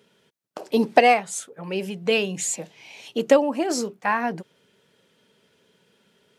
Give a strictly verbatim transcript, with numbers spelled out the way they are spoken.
impresso, é uma evidência. Então, o resultado